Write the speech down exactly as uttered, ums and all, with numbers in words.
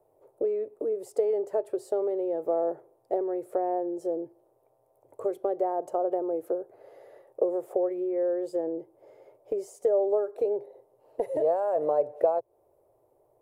we, we've stayed in touch with so many of our Emory friends, and of course my dad taught at Emory for over forty years, and he's still lurking. Yeah, and my God.